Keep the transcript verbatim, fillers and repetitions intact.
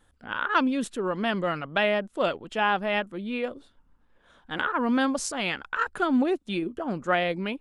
I'm used to remembering a bad foot, which I've had for years. And I remember saying, I come with you, don't drag me.